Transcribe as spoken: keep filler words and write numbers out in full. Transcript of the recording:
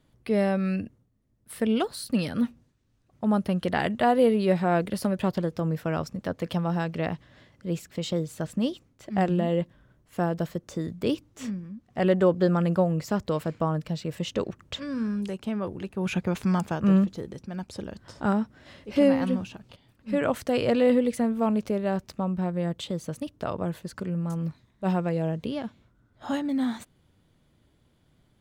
um, förlossningen, om man tänker där, där är det ju högre, som vi pratade lite om i förra avsnittet, att det kan vara högre risk för kejsarsnitt mm. eller föda för tidigt. Mm. Eller då blir man igångsatt då för att barnet kanske är för stort. Mm, det kan ju vara olika orsaker varför man föder mm. för tidigt, men absolut. Ja. Det kan hur, vara en orsak. Mm. Hur ofta, eller hur liksom vanligt är det att man behöver göra ett kejsarsnitt då? Varför skulle man behöva göra det? Har jag mina